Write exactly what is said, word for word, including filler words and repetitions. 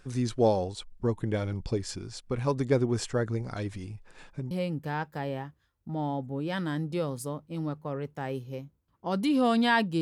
of these walls, broken down in places, but held together with straggling ivy. And ihe nke aka ya ma ọ bụ ya na ndị ọzọ inwekọrịta ihe. Ọ dịghị onye a